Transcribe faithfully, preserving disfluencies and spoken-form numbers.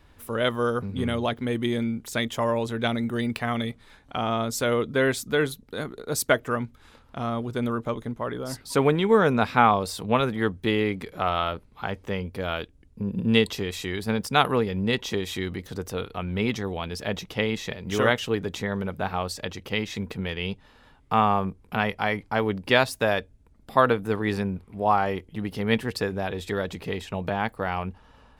forever, mm-hmm. you know, like maybe in Saint Charles or down in Greene County. Uh, so there's there's a spectrum uh, within the Republican Party there. So when you were in the House, one of your big, uh, I think, uh, niche issues, and it's not really a niche issue because it's a, a major one, is education. You sure. were actually the chairman of the House Education Committee. Um, I, I, I would guess that part of the reason why you became interested in that is your educational background.